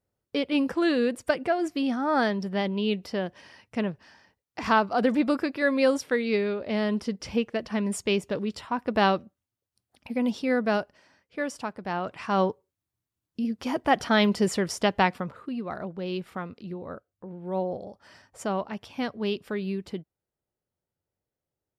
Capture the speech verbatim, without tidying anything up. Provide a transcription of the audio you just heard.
it includes, but goes beyond the need to kind of have other people cook your meals for you and to take that time and space. But we talk about, you're going to hear about, hear us talk about how you get that time to sort of step back from who you are, away from your role. So I can't wait for you to